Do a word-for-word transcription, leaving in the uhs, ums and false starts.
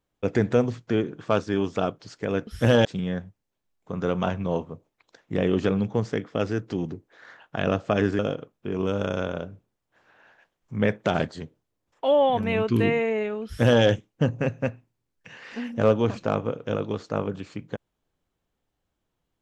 Ela tentando ter- fazer os hábitos que ela eh, tinha quando era mais nova. E aí hoje ela não consegue fazer tudo. Aí ela faz pela, pela metade. Oh, É meu muito. Deus. É. Ela gostava, ela gostava de ficar